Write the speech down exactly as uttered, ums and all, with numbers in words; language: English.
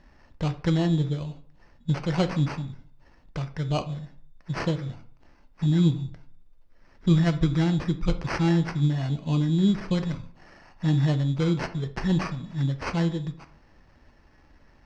Doctor Mandeville, Mister Hutchinson, Doctor Butler, et cetera, Newland, who have begun to put the science of man on a new footing and have engaged the attention and excited